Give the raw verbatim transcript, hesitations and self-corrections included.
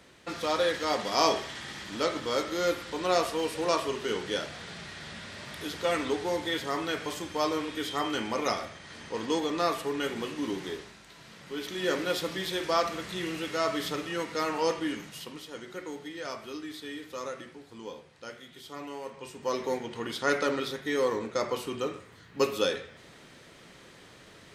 चारे का भाव लगभग पंद्रह सौ सोलह सौ रुपये हो गया। इस कारण लोगों के सामने पशुपालन के सामने मर रहा है और लोग अनाज छोड़ने को मजबूर हो गए। तो इसलिए हमने सभी से बात रखी, उनसे कहा भाई सर्दियों के कारण और भी समस्या विकट हो गई है, आप जल्दी से ये चारा डिपो खुलवाओ ताकि किसानों और पशुपालकों को थोड़ी सहायता मिल सके और उनका पशुधन बच जाए।